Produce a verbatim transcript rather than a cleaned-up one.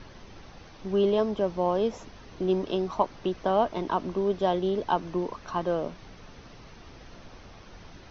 William Jervois, Lim Eng Hock Peter, and Abdul Jalil Abdul Kadir.